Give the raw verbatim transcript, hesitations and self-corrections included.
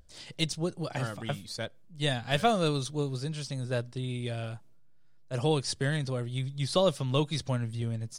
It's what, what I, reset. I, yeah, I yeah. found that was what was interesting is that the uh, that whole experience, where you you saw it from Loki's point of view, and it's